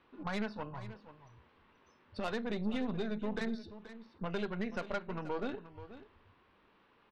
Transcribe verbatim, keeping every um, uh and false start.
minus one minus one so அதே மாதிரி இங்கேயும் வந்து இது டூ டைம்ஸ் மல்டிப்ளை பண்ணி சப்ராக்ட் பண்ணும்போது